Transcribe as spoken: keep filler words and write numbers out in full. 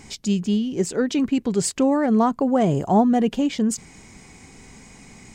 H D D is urging people to store and lock away all medications